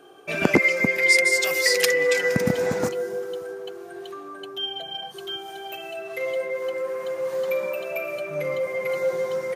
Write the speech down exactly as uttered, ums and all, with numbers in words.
Some stuff's returned.